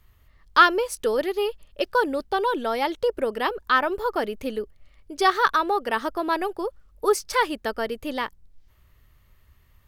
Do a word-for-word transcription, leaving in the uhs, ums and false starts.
ଆମେ ଷ୍ଟୋରରେ ଏକ ନୂତନ ଲୟାଲ୍‌ଟି ପ୍ରୋଗ୍ରାମ ଆରମ୍ଭ କରିଥିଲୁ, ଯାହା ଆମ ଗ୍ରାହକମାନଙ୍କୁ ଉତ୍ସାହିତ କରିଥିଲା।